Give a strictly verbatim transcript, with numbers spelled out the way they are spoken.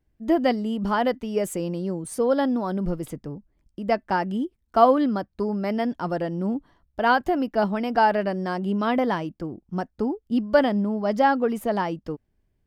ಯುದ್ಧದಲ್ಲಿ ಭಾರತೀಯ ಸೇನೆಯು ಸೋಲನ್ನು ಅನುಭವಿಸಿತು, ಇದಕ್ಕಾಗಿ ಕೌಲ್ ಮತ್ತು ಮೆನನ್ ಅವರನ್ನು ಪ್ರಾಥಮಿಕ ಹೊಣೆಗಾರರನ್ನಾಗಿ ಮಾಡಲಾಯಿತು ಮತ್ತು ಇಬ್ಬರನ್ನೂ ವಜಾಗೊಳಿಸಲಾಯಿತು.